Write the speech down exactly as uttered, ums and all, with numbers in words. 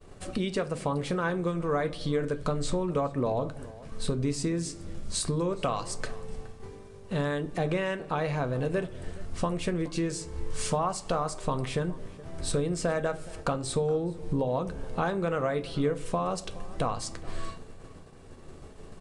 each of the function, I am going to write here the console.log. So this is slow task, and again I have another function which is fast task function. So inside of console log, I am gonna write here fast task.